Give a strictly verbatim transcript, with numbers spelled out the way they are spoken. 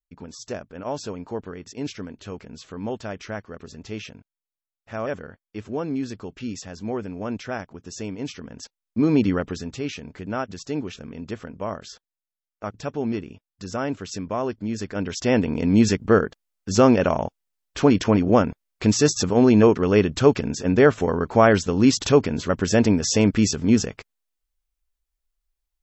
sequence step and also incorporates instrument tokens for multi-track representation. However, if one musical piece has more than one track with the same instruments, MuMIDI representation could not distinguish them in different bars. Octuple MIDI, designed for symbolic music understanding in MusicBird, Zung et al. twenty twenty-one, consists of only note-related tokens and therefore requires the least tokens representing the same piece of music.